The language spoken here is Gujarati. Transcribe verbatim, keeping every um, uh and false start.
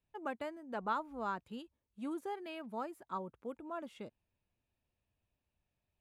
બટન દબાવવાથી યુઝરને વૉઇસ આઉટપુટ મળશે.